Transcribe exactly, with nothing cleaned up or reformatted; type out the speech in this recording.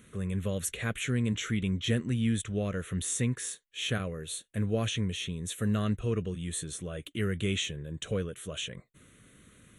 Recycling involves capturing and treating gently used water from sinks, showers, and washing machines for non-potable uses like irrigation and toilet flushing.